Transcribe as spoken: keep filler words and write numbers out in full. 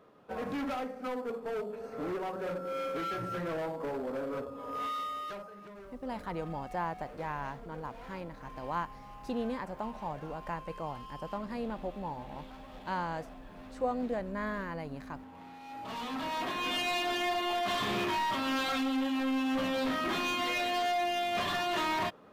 If you guys know the folks, we love them. We can sing along or whatever. ไม่เป็นไรค่ะเดี๋ยวหมอจะจัดยานอนหลับให้นะคะแต่ว่าทีนี้เนี่ยอาจจะต้องขอดูอาการไปก่อนอาจจะต้องให้มาพบหมอช่วงเดือนหน้าอะไรอย่างเงี้ยค่ะ